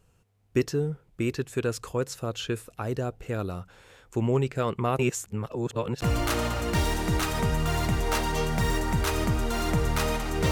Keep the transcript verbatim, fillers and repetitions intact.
Bitte betet für das Kreuzfahrtschiff Aida Perla, wo Monika und Martin nächsten Mal